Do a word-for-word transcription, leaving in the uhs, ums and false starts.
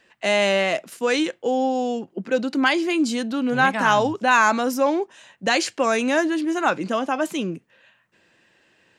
É, foi o, o produto mais vendido no Legal. Natal da Amazon da Espanha de dois mil e dezenove. Então, eu tava assim...